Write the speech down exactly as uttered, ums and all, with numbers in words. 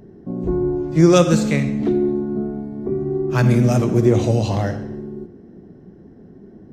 Do you love this game? I mean, love it with your whole heart.